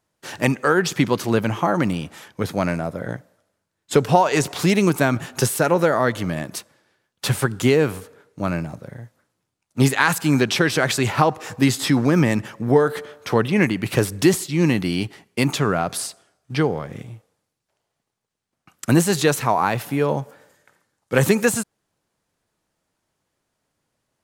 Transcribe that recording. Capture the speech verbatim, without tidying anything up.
and urged people to live in harmony with one another. So Paul is pleading with them to settle their argument, to forgive one another. He's asking the church to actually help these two women work toward unity because disunity interrupts joy. And this is just how I feel, but I think this is